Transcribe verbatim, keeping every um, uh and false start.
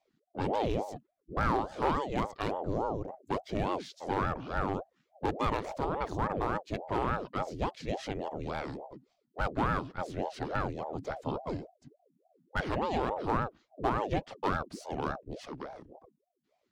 بنویس ماه‌های از انگور و کشتزارها و درختان خرما که گاه از یک ریشه می‌رویند و گاه از ریشه‌های متفاوت و همه آنها با یک آب سیراب می‌شوند.